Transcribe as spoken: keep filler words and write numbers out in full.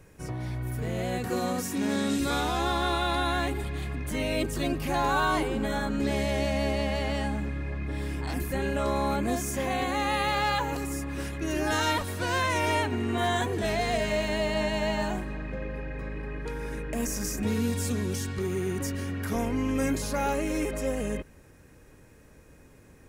Vergossene Wein, den trinkt keiner mehr. Ein verlorenes Herz bleibt für immer leer. Es ist nie zu spät, komm, entscheide